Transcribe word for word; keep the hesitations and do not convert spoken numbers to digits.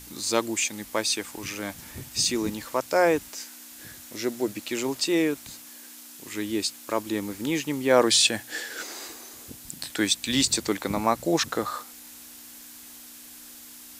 загущенный посев уже силы не хватает, уже бобики желтеют, уже есть проблемы в нижнем ярусе, то есть листья только на макушках.